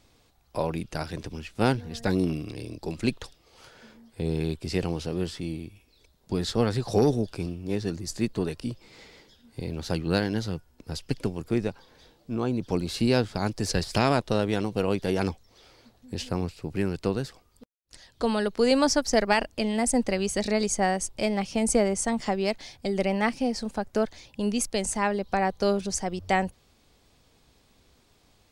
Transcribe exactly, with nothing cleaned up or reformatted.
Ahorita agente municipal, están en, en conflicto. Eh, quisiéramos saber si, pues ahora sí, Jojo, que es el distrito de aquí, eh, nos ayudara en ese aspecto, porque ahorita no hay ni policías, antes estaba todavía no, pero ahorita ya no. Estamos sufriendo de todo eso. Como lo pudimos observar en las entrevistas realizadas en la agencia de San Javier, el drenaje es un factor indispensable para todos los habitantes.